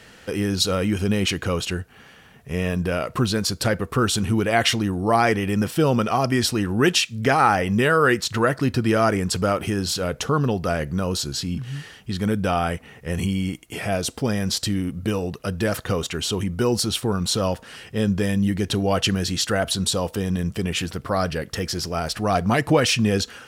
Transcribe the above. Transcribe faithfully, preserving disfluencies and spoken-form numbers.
is a euthanasia coaster, and uh, presents a type of person who would actually ride it. In the film, an obviously rich guy narrates directly to the audience about his uh, terminal diagnosis. He mm-hmm. He's going to die, and he has plans to build a death coaster. So he builds this for himself, and then you get to watch him as he straps himself in and finishes the project, takes his last ride. My question is,